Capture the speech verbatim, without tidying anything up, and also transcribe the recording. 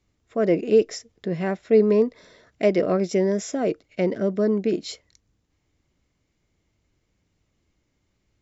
for the eggs to have remained at the original site an urban beach